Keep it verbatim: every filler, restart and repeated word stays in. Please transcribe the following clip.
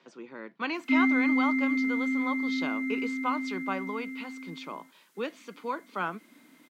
As we heard. My name's Catherine. Welcome to the Listen Local show. It is sponsored by Lloyd Pest Control with support from